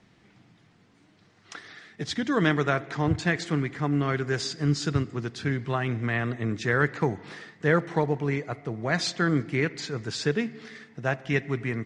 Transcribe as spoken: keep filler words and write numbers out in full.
It's good to remember that context when we come now to this incident with the two blind men in Jericho. They're probably at the western gate of the city. That gate would be